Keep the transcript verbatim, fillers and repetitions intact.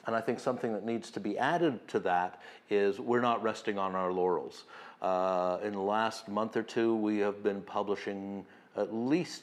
And I think something that needs to be added to that is we're not resting on our laurels. Uh, in the last month or two, we have been publishing at least